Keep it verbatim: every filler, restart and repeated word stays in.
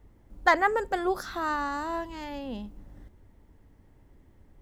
แต่นั่นมันเป็นลูกค้าไง